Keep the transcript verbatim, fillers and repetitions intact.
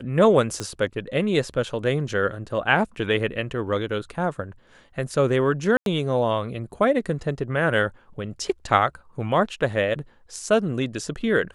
No one suspected any especial danger until after they had entered Ruggedo's cavern, and so they were journeying along in quite a contented manner when Tik-Tok, who marched ahead, suddenly disappeared.